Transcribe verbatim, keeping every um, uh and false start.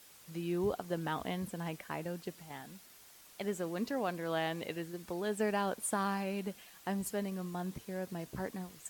view of the mountains in Hokkaido, Japan. It is a winter wonderland. It is a blizzard outside. I'm spending a month here with my partner. We